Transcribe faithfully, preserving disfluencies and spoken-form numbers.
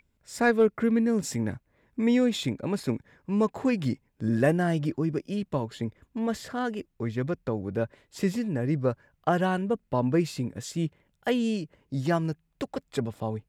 Cyber ꯀ꯭ꯔꯤꯃꯤꯅꯦꯜꯁꯤꯡꯅ ꯃꯤꯑꯣꯏꯁꯤꯡ ꯑꯃꯁꯨꯡ ꯃꯈꯣꯏꯒꯤ ꯂꯅꯥꯏꯒꯤ ꯑꯣꯏꯕ ꯏ-ꯄꯥꯎꯁꯤꯡ ꯃꯁꯥꯒꯤ ꯑꯣꯏꯖꯕ ꯇꯧꯕꯗ ꯁꯤꯖꯤꯟꯅꯔꯤꯕ ꯑꯔꯥꯟꯕ ꯄꯥꯝꯕꯩꯁꯤꯡ ꯑꯁꯤ ꯑꯩ ꯌꯥꯝꯅ ꯇꯨꯀꯠꯆꯕ ꯐꯥꯎꯏ꯫